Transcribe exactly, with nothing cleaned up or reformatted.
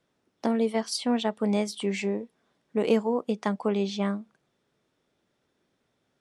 Dans les versions japonaises du jeu, le héros est un collégien.